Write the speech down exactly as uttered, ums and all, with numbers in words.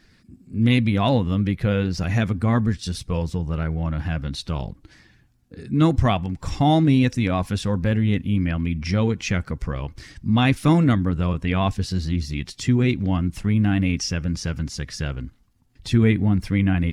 maybe all of them, because I have a garbage disposal that I want to have installed. No problem. Call me at the office, or better yet, email me, joe at Checkapro. My phone number, though, at the office is easy. It's two eight one, three nine eight, seven seven six seven. two eight one, three nine eight,